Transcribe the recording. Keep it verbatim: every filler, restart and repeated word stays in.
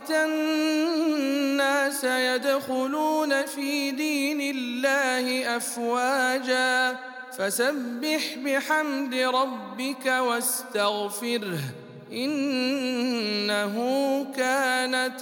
الناس يدخلون في دين الله أفواجا فسبح بحمد ربك واستغفره إنه كان